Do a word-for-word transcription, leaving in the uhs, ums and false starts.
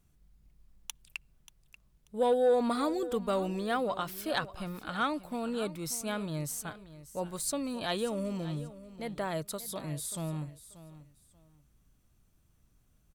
Wɔwɔ Mahamudu Bawumia wɔ afe apem ahankron ne aduosia mmiɛnsa wɔ bosome Ayɛwohu mu ne da a ɛtɔ so nson mu.